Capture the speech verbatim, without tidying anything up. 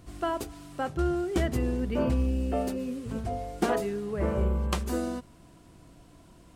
Ba-ba-boo-ya-doo-dee.